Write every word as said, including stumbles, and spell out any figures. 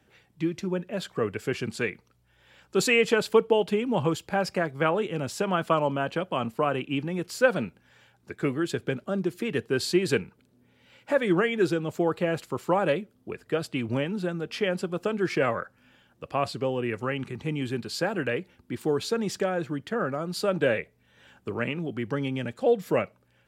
due to an escrow deficiency. The C H S football team will host Pascack Valley in a semifinal matchup on Friday evening at seven. The Cougars have been undefeated this season. Heavy rain is in the forecast for Friday, with gusty winds and the chance of a thundershower. The possibility of rain continues into Saturday before sunny skies return on Sunday. The rain will be bringing in a cold front.